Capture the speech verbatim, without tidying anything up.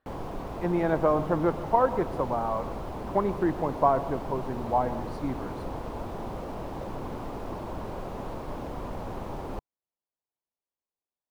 in the N F L in terms of targets allowed, twenty-three point five to opposing wide receivers.